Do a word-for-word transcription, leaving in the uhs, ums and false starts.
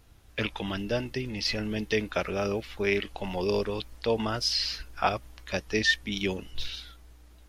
El comandante inicialmente encargado fue el comodoro Thomas Ap Catesby Jones.